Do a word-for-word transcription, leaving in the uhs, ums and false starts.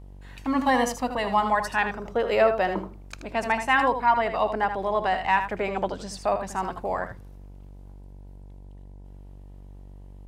I'm going to play this quickly one more time completely open, because my sound will probably have opened up a little bit after being able to just focus on the chord.